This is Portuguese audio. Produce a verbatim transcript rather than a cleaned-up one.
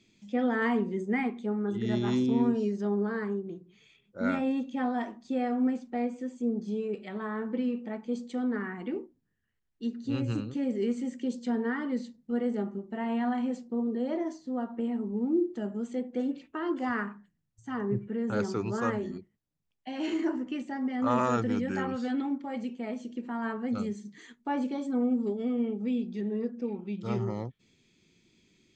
que é lives, né? Que é umas gravações Isso. online. E É. aí que ela que é uma espécie assim de ela abre para questionário e que, esse, que Uhum. esses questionários, por exemplo, para ela responder a sua pergunta, você tem que pagar, sabe? Por Essa eu não exemplo, ai, sabia. é, eu fiquei sabendo isso. Ai, Outro meu dia eu estava Deus. vendo um podcast que falava Ah, disso. Podcast não, um, um vídeo no YouTube de aham.